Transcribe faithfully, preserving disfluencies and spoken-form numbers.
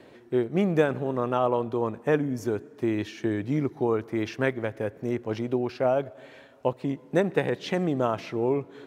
mindenhonnan állandóan elűzött és gyilkolt és megvetett nép a zsidóság, aki nem tehet semmi másról,